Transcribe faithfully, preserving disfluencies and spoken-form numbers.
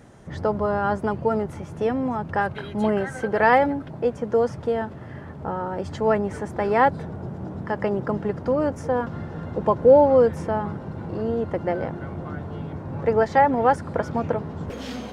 чтобы ознакомиться с тем, как мы собираем эти доски, из чего они состоят, как они комплектуются, упаковываются и так далее. Приглашаем вас к просмотру.